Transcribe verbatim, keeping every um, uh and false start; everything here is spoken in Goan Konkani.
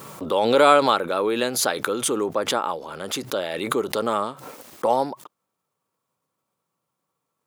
दोंगराळ मार्गावयल्यान सायकल चलोवपाच्या आव्हानाची तयारी करतना टॉम